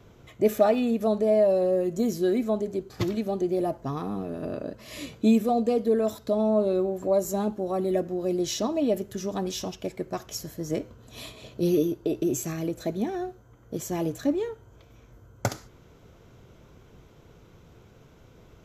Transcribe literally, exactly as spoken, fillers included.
Des fois, ils vendaient euh, des œufs, ils vendaient des poules, ils vendaient des lapins. Euh, ils vendaient de leur temps euh, aux voisins pour aller labourer les champs, mais il y avait toujours un échange quelque part qui se faisait. Et, et, et ça allait très bien, hein, et ça allait très bien.